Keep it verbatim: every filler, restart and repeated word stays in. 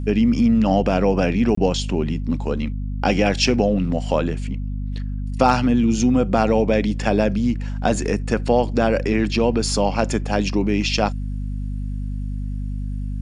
داریم این نابرابری رو باز تولید میکنیم، اگرچه با اون مخالفیم. فهم لزوم برابری طلبی از اتفاق در ارجاع به ساحت تجربه شخص